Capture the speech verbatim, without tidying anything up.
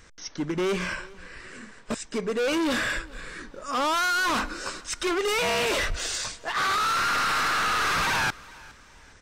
Skibidi. Skibidi. Ah! Skibidi! Ah!